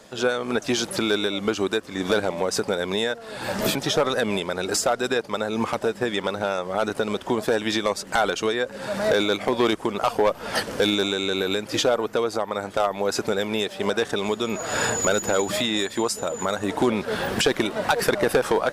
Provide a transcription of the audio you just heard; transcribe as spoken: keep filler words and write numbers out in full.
جاء نتيجة المجهودات اللي بذلها مؤسساتنا الأمنية في انتشار الأمني، منها الاستعدادات، منها المحطات هذه، منها عادة لما تكون فيها الفيجيلانس أعلى شوية الحضور يكون أقوى، الانتشار والتوزع منها نتاع مؤسساتنا الأمنية في مداخل المدن معناتها وفي في وسطها معناها يكون بشكل أكثر كثافة وأكثر